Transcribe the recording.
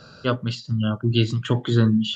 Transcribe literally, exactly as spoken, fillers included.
yapmıştın ya. Bu gezin çok güzelmiş.